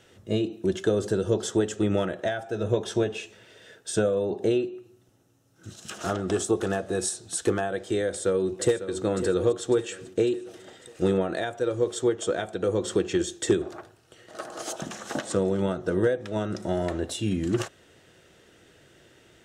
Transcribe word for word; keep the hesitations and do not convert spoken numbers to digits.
eight, which goes to the hook switch. We want it after the hook switch. So eight, I'm just looking at this schematic here. So tip so is going tip to the hook switch. eight, we want after the hook switch. So after the hook switch is two. So we want the red one on the two.